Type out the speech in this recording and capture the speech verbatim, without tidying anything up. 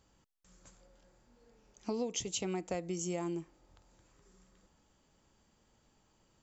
лучше чем эта обезьяна